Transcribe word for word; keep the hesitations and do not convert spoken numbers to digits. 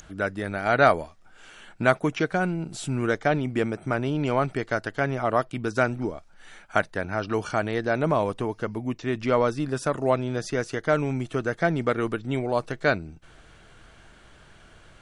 دادێنە ئاراوە. ناکۆچیەکان سنوورەکانی بێمەتمانەی نێوان پێکاتەکانی عێراقی بەزاندووە. هەرتەنهاش لەو خانەیەدا نەماوەتەوە کە بگوترێت جیاوازی لەسەر ڕوانینە سیاسیەکان و میتۆدەکانی بەڕێوەبردنی وڵاتەکان.